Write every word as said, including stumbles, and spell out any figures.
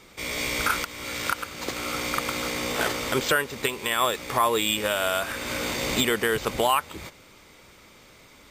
I'm starting to think now it probably uh, either there's a block